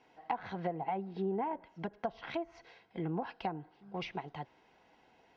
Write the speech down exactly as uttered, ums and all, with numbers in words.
أخذ العينات بالتشخيص المحكم. واش معناتها؟